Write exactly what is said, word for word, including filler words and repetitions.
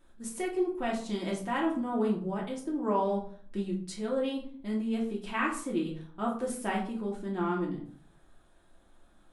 The second question is that of knowing what is the role, the utility, and the efficacy of the psychical phenomenon.